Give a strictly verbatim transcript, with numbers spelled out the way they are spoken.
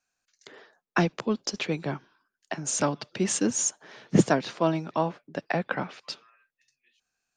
I pulled the trigger and saw the pieces start falling off the aircraft.